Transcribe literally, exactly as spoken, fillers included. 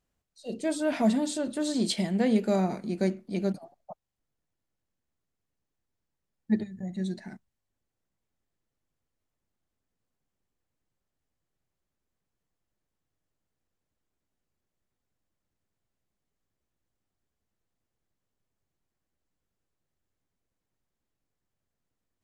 是就是好像是就是以前的一个一个一个总，对对对，就是他。